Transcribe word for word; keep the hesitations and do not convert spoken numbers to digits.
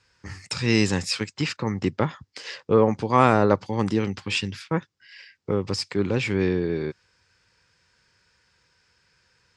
Très instructif comme débat. Heu, on pourra l'approfondir une prochaine fois, heu, parce que là, je vais